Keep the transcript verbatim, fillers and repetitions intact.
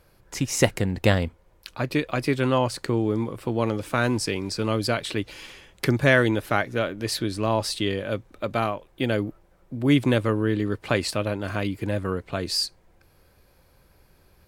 twenty-second game. I did I did an article in, for one of the fanzines, and I was actually comparing the fact that this was last year uh, about, you know, we've never really replaced, I don't know how you can ever replace